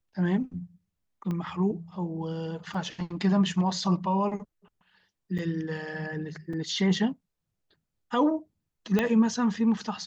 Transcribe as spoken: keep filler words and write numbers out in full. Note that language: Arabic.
تمام، كان محروق او فعشان كده مش موصل باور لل- للشاشه. او تلاقي مثلا في مفتاح